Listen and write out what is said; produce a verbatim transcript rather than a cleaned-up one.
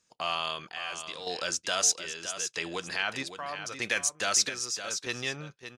um, as the old as Dusk is, that they wouldn't have these problems. I think that's Dusk's opinion.